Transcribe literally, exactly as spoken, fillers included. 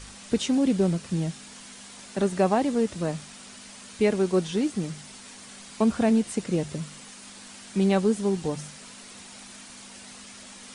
Почему ребенок не разговаривает в первый год жизни? Он хранит секреты. Меня вызвал босс.